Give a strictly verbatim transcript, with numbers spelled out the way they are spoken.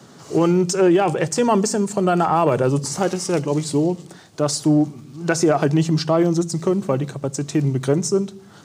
Und äh, ja, erzähl mal ein bisschen von deiner Arbeit. Also zurzeit ist es ja, glaube ich, so, dass, du, dass ihr halt nicht im Stadion sitzen könnt, weil die Kapazitäten begrenzt sind.